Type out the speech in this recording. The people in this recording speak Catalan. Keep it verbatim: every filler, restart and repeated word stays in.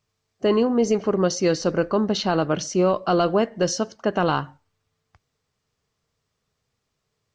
Teniu més informació sobre com baixar la versió a la web de Softcatalà.